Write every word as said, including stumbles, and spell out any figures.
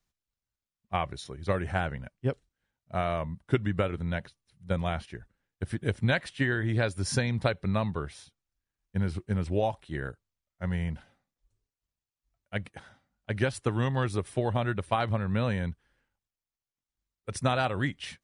Obviously, he's already having it. Yep. Um, could be better than next than last year. If if next year he has the same type of numbers in his in his walk year, I mean, I, I guess the rumors of four hundred to five hundred million, that's not out of reach.